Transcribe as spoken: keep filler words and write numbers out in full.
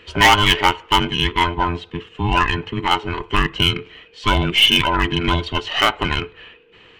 Melanie has done the event once before in two thousand thirteen, so she already knows what's happening.